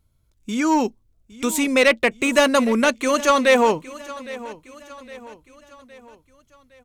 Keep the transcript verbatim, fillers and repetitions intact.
You, ਤੁਸੀਂ ਮੇਰੇ ਟੱਟੀ ਦਾ ਨਮੂਨਾ ਕਿਉਂ ਚਾਹੁੰਦੇ ਹੋ?